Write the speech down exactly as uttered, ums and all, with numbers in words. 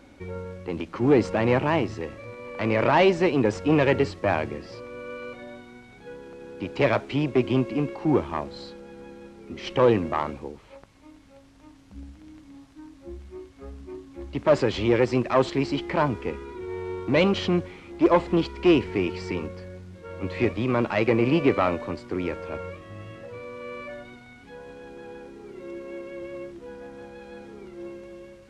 Denn die Kur ist eine Reise, eine Reise in das Innere des Berges. Die Therapie beginnt im Kurhaus, im Stollenbahnhof. Die Passagiere sind ausschließlich Kranke, Menschen, die oft nicht gehfähig sind und für die man eigene Liegewagen konstruiert hat.